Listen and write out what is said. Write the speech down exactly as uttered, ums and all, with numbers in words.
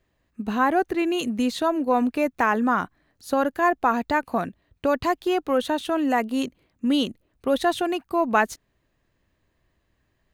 ᱵᱷᱟᱨᱚᱛ ᱨᱤᱱᱤᱡ ᱫᱤᱥᱚᱢ ᱜᱚᱢᱠᱮ ᱛᱟᱞᱢᱟ ᱥᱚᱨᱠᱟᱨ ᱯᱟᱦᱴᱟ ᱠᱷᱚᱱ ᱴᱚᱴᱷᱟᱠᱤᱭᱟᱹ ᱯᱨᱚᱥᱟᱥᱚᱱ ᱞᱟᱹᱜᱤᱫ ᱢᱤᱫ ᱯᱨᱚᱥᱟᱥᱚᱱᱤᱠ ᱠᱚ ᱵᱟᱪᱷᱱᱟᱣ ᱾